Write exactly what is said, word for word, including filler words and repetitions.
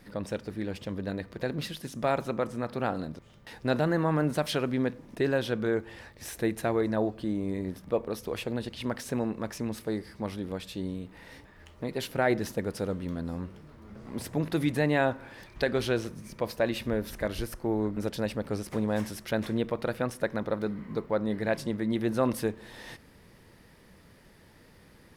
koncertów ilością wydanych płyt, ale myślę, że to jest bardzo, bardzo naturalne. Na dany moment zawsze robimy tyle, żeby z tej całej nauki po prostu osiągnąć jakiś maksimum, maksimum swoich możliwości. No i też frajdy z tego, co robimy. No. Z punktu widzenia tego, że powstaliśmy w Skarżysku, zaczynaliśmy jako zespół nie mający sprzętu, nie potrafiący tak naprawdę dokładnie grać, nie, nie wiedzący,